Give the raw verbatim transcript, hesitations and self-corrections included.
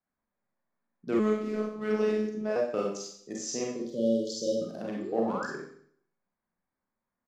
The review-related methods, it seemed wholesome and informative.